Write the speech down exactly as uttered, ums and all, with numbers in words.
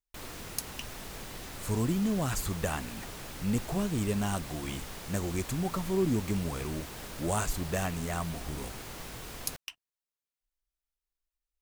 Bũrũri-inĩ wa Sudan nĩ kwagĩire na ngũĩ na gũgĩtumũka bũrũri ũngĩ mwerũ wa Sudan ya mũhuro.